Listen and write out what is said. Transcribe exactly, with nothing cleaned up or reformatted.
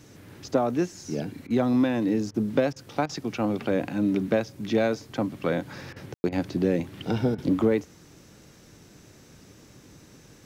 Star, this yeah. young man is the best classical trumpet player and the best jazz trumpet player that we have today. Uh-huh. A great